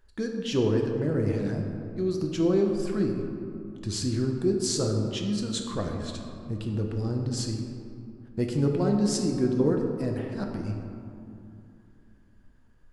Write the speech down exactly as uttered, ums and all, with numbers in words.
Good joy that Mary had, it was the joy of three, to see her good Son, Jesus Christ, making the blind to see. Making the blind to see, good Lord, and happy